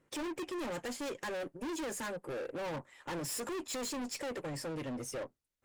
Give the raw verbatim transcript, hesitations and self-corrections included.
基本的には私、あの、にじゅうさんくの、あの、すごい中心に近いところに住んでるんですよ。